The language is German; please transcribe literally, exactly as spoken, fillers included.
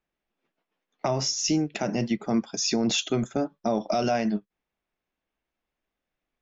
Ausziehen kann er die Kompressionsstrümpfe auch alleine.